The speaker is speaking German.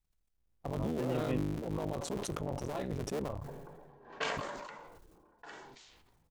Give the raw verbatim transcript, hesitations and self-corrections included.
Aber du, ähm, um nochmal zurückzukommen auf das eigentliche Thema.